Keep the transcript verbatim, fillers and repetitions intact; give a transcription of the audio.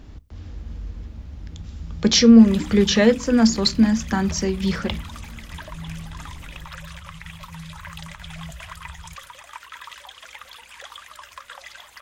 почему не включается насосная станция вихрь?